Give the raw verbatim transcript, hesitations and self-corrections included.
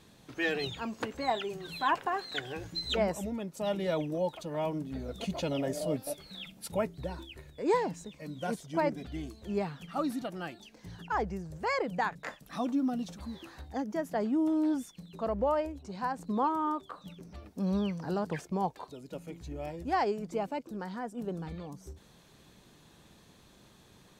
Preparing. I'm preparing supper. Uh-huh. Yes. Momentarily, I walked around your kitchen and I saw it's, it's quite dark. Yes. And that's during quite, the day. Yeah. How is it at night? Ah, it is very dark. How do you manage to cook? Uh, just I use koroboy. It has smoke. Mm, a lot of smoke. Does it affect your eyes? Yeah, it affects my eyes, even my nose.